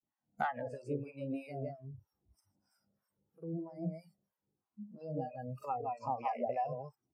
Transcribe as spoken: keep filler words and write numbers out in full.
อ่านหนังสือพิมพ์วันนี้ยังรู้ไหมเรื่องนั้นปล่อยข่าวใหญ่ไปแล้ว